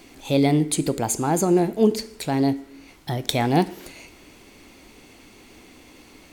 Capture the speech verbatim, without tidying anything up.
hellen Zytoplasmasäume und kleine äh, Kerne.